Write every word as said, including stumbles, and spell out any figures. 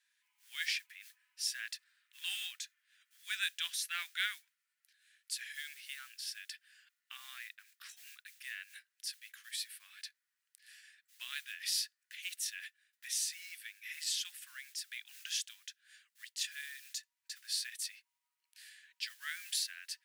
worshipping, said, Lord, whither dost thou go? To whom he answered, I am come again to be crucified. By this, Peter, perceiving his suffering to be understood, returned to the city. Jerome said